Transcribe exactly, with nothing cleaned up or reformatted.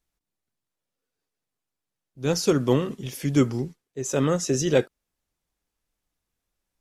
D'un seul bond il fut debout, et sa main saisit la corde.